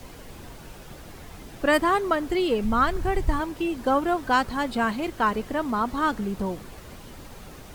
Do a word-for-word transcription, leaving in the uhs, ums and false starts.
પ્રધાનમંત્રીએ માનગઢ ધામ કી ગૌરવ ગાથા જાહેર કાર્યક્રમમાં ભાગ લીધો.